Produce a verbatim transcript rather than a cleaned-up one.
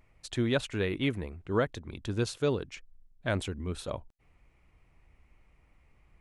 to yesterday evening directed me to this village," answered Muso.